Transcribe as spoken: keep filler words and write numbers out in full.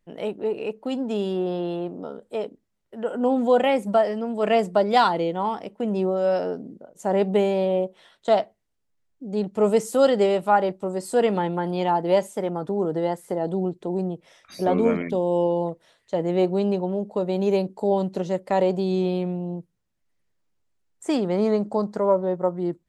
E, e- e quindi mh, e- no- non vorrei, sba- non vorrei sbagliare, no? E quindi eh, sarebbe, cioè, il professore deve fare il professore, ma in maniera, deve essere maturo, deve essere adulto, quindi Assolutamente. l'adulto, cioè, deve quindi comunque venire incontro, cercare di, mh, sì, venire incontro proprio ai propri